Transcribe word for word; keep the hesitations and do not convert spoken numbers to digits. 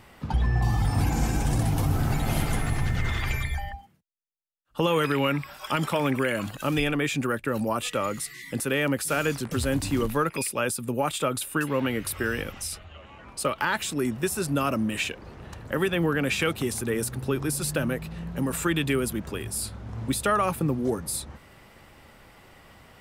Hello everyone, I'm Colin Graham. I'm the animation director on Watch Dogs, and today I'm excited to present to you a vertical slice of the Watch Dogs free roaming experience. So actually, this is not a mission. Everything we're going to showcase today is completely systemic, and we're free to do as we please. We start off in the wards.